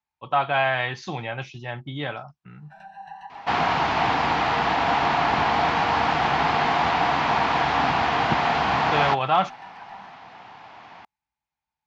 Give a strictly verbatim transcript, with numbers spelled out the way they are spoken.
我大概四五年的时间毕业了，嗯。对，我当时。